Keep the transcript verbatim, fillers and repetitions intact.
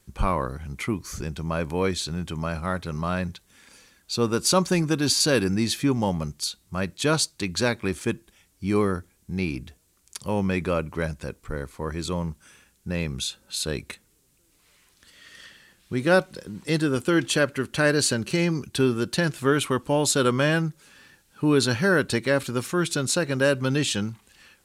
power and truth into my voice and into my heart and mind, so that something that is said in these few moments might just exactly fit your need. Oh, may God grant that prayer for his own name's sake. We got into the third chapter of Titus and came to the tenth verse where Paul said, "A man who is a heretic after the first and second admonition